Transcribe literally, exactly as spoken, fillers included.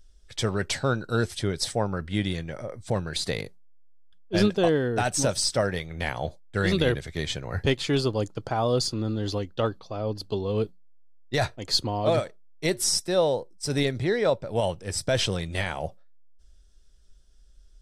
to return Earth to its former beauty and uh, former state. Isn't and there that stuff's starting now during the unification war? Pictures of like the palace, and then there's like dark clouds below it. Yeah, like smog. Oh, it's still so the Imperial. Well, especially now,